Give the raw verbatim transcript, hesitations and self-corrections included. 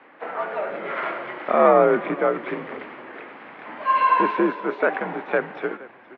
Okie dokie. This is the second attempt to